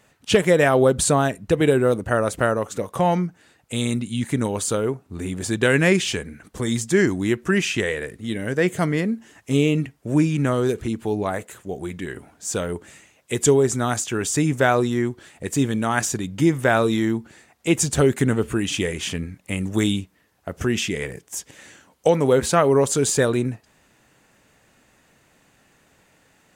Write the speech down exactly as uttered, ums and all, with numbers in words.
Check out our website, w w w dot the paradise paradox dot com, and you can also leave us a donation. Please do. We appreciate it. You know, they come in and we know that people like what we do. So it's always nice to receive value. It's even nicer to give value. It's a token of appreciation, and we appreciate it. On the website, we're also selling